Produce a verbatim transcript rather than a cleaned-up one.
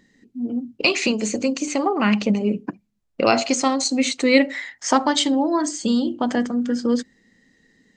Enfim, você tem que ser uma máquina. Eu acho que só não substituíram, só continuam assim, contratando pessoas